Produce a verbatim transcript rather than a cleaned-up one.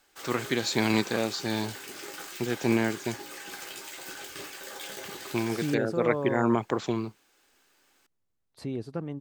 tu respiración y te hace detenerte, como que Sí, te hace respirar eso, más profundo. sí, eso también